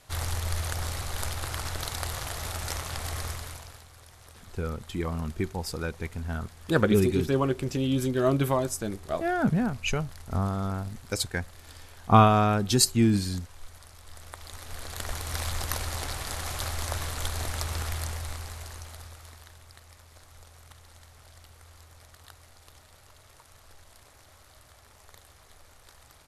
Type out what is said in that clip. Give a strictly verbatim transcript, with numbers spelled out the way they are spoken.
To, to your own people, so that they can have yeah but really if, they, if they want to continue using their own device, then well yeah yeah sure uh, that's okay. Uh, just use